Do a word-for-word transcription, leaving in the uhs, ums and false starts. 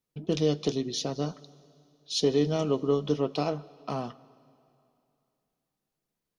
En pelea televisada, Serena logró derrotar a